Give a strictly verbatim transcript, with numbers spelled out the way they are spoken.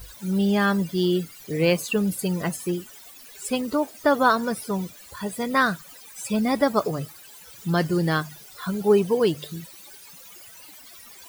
ꯃꯤꯌꯥꯝꯒꯤ ꯔꯦꯁꯠꯔꯨꯝꯁꯤꯡ ꯑꯁꯤ ꯁꯦꯡꯗꯣꯛꯇꯕ ꯑꯃꯁꯨꯡ ꯐꯖꯅ ꯁꯦꯟꯅꯗꯕ ꯑꯣꯏ, ꯃꯗꯨꯅ ꯍꯪꯒꯣꯏꯕ ꯑꯣꯏꯈꯤ꯫